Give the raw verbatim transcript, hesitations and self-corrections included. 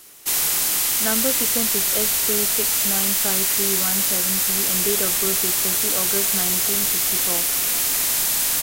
Number sequence is S two six nine five three one seven P and date of birth is thirty August nineteen fifty-four.